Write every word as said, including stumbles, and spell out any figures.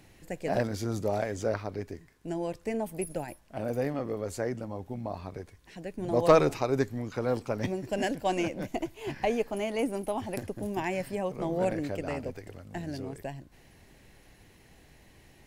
كده. اهلا استاذ دعاء، ازي حضرتك؟ نورتنا في بيت دعاء. انا دايما ببقى سعيد لما بكون مع حضرتك. حضرتك منور. بطارد حضرتك من خلال القناه. من خلال القناه. اي قناه لازم طبعا حضرتك تكون معايا فيها وتنورني كده يا دكتور. اهلا وسهلا.